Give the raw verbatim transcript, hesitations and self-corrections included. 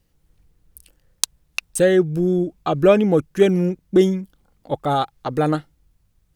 Saibu ablau ni mo cuenmu kpeing oka ablana.